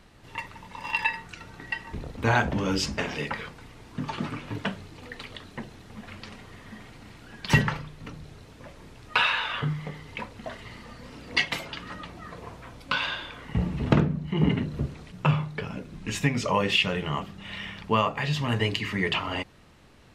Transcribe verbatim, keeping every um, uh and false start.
That was epic. Oh God, this thing's always shutting off. Well, I just want to thank you for your time.